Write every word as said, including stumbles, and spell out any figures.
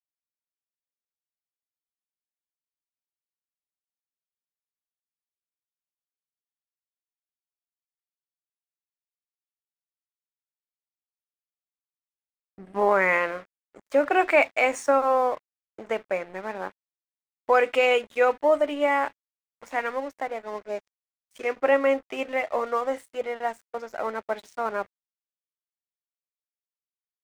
Bueno, yo creo que eso depende, ¿verdad? Porque yo podría, o sea, no me gustaría como que siempre mentirle o no decirle las cosas a una persona